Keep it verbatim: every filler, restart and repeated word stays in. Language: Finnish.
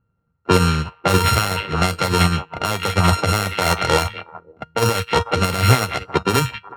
kun oli säästö, mä kävin aikaisemmassa hääsäätöllä oveksessa meidän hääsäätö tuli.